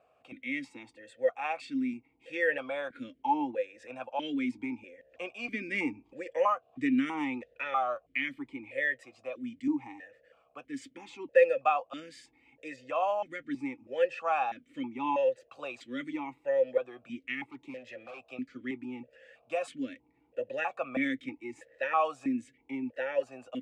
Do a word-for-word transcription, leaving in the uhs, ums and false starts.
ancestors were actually here in America always and have always been here. And even then, we aren't denying our African heritage that we do have. But the special thing about us is y'all represent one tribe from y'all's place, wherever y'all from, whether it be African, Jamaican, Caribbean. Guess what? The Black American is thousands and thousands of